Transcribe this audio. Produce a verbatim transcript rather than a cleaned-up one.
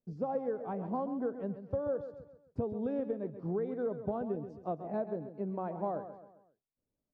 desire, I hunger and thirst to live in a greater abundance of heaven in my heart.